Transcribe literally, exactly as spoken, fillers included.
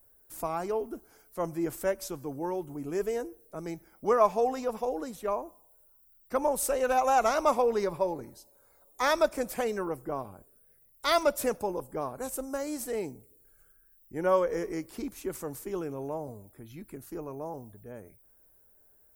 defiled from the effects of the world we live in. I mean, we're a holy of holies, y'all. Come on, say it out loud. I'm a holy of holies. I'm a container of God. I'm a temple of God. That's amazing. You know, it, it keeps you from feeling alone, because you can feel alone today.